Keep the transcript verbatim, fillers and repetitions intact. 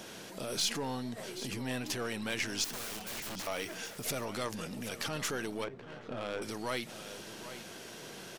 uh, strong humanitarian measures by the federal government, uh, contrary to what uh, the right